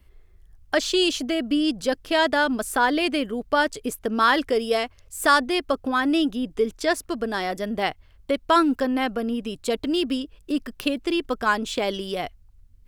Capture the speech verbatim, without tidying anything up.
Hashish दे बीऽ जख्या दा मसाले दे रूपा च इस्तेमाल करियै सादे पकवानें गी दिलचस्प बनाया जंदा ऐ, ते भंङ कन्नै बनी दी चटनी बी इक खेतरी पकान शैली ऐ।